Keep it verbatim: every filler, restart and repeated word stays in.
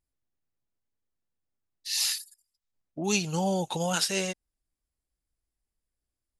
Uy, no, ¿cómo va a ser?